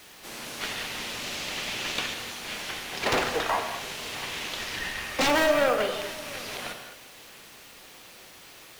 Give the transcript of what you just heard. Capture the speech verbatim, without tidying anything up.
Now, where were we?